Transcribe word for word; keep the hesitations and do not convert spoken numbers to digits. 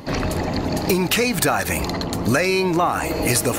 In cave diving, laying line is the